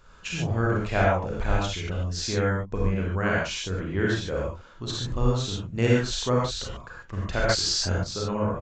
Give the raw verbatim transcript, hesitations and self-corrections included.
A traditional herd of cattle that pastured on the Sierra Bonita Ranch thirty years ago was composed of native scrub stock from Texas and Sonora.